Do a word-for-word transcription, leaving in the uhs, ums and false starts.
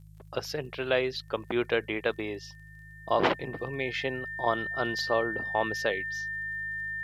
a centralized computer database of information on unsolved homicides.